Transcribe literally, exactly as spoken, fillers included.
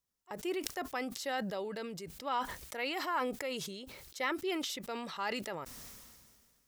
अतिरिक्तपञ्च दौडं जित्वा त्रयः अङ्कैः चॅम्पियनशिपं हारितवान्